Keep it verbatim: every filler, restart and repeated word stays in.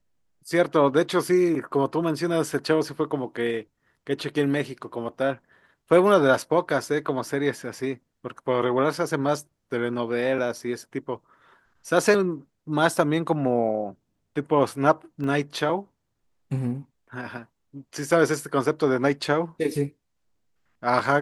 Cierto, de hecho sí, como tú mencionas, el Chavo sí fue como que, que hecho aquí en México como tal. Fue una de las pocas, eh, como series así, porque por lo regular se hacen más telenovelas y ese tipo. Se hacen más también como tipo Snap Night Show. Ujú. Ajá. ¿Sí sabes este concepto de Night Show? Sí, sí. Ajá,